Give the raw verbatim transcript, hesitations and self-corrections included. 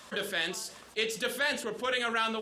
defense. It's defense we're putting around the